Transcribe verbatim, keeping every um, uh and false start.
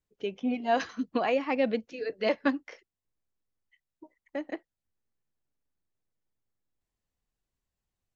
تكيلة واي حاجة بنتي قدامك.